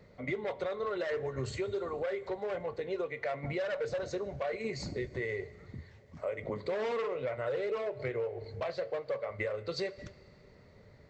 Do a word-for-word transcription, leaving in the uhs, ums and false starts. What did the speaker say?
También mostrándonos la evolución del Uruguay, cómo hemos tenido que cambiar a pesar de ser un país este, agricultor, ganadero, pero vaya cuánto ha cambiado. Entonces,